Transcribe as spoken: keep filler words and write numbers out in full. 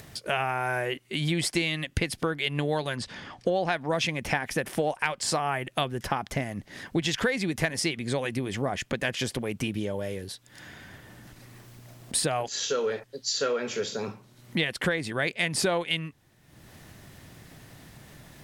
uh, Houston, Pittsburgh, and New Orleans all have rushing attacks that fall outside of the top ten, which is crazy with Tennessee because all they do is rush, but that's just the way D V O A is. So, so it's so interesting. Yeah, it's crazy, right? And so in